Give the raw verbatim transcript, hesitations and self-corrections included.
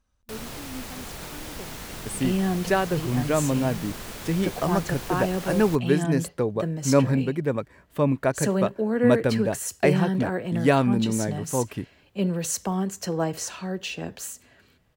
ꯆꯥꯗ ꯍꯨꯝꯗ꯭ꯔꯥ ꯃꯉꯥꯗꯤ ꯆꯍꯤ ꯑꯃꯈꯛꯇꯗ ꯑꯅꯧꯕ ꯕꯤꯖꯤꯅꯦꯁ ꯇꯧꯕ ꯉꯝꯍꯟꯕꯒꯤꯗꯃꯛ ꯐꯝ ꯀꯥꯈꯠꯄ ꯃꯇꯝꯗ ꯑꯩꯍꯥꯛꯅ ꯌꯥꯝꯅ ꯅꯨꯡꯉꯥꯏꯕ ꯐꯥꯎꯈꯤ꯫ In response to life's hardships,